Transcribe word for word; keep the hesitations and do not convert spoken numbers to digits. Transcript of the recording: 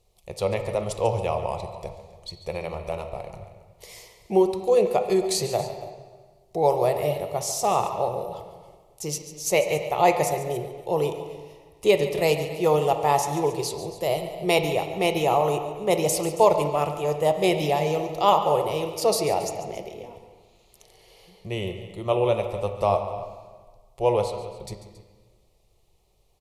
Et se on ehkä tämmöistä ohjaavaa sitten, sitten enemmän tänä päivänä. Mutta kuinka yksilö puolueen ehdokas saa olla? Siis se, että aikaisemmin oli tietyt reitit, joilla pääsi julkisuuteen. Media, media oli, mediassa oli portinvartijoita ja media ei ollut avoin, ei ollut sosiaalista mediaa. Niin, kyllä mä luulen, että tota, puolueessa